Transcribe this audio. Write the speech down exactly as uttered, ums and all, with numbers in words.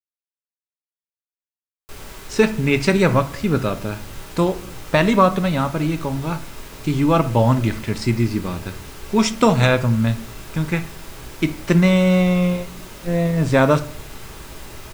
صرف نیچر یا وقت ہی بتاتا ہے. تو پہلی بات تو میں یہاں پر یہ کہوں گا کہ یو آر بورن گفٹیڈ. سیدھی سی بات ہے, کچھ تو ہے تم میں, کیونکہ اتنے زیادہ